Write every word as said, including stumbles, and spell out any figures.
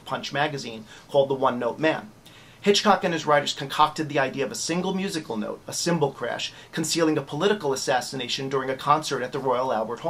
Punch magazine, called The One-Note Man. Hitchcock and his writers concocted the idea of a single musical note, a cymbal crash, concealing a political assassination during a concert at the Royal Albert Hall.